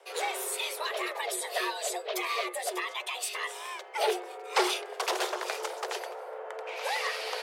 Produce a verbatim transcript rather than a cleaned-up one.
This is what happens to those who dare to stand against us.